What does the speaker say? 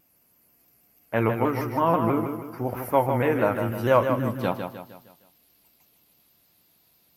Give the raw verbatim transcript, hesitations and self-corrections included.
Elle rejoint le pour former la rivière Unica.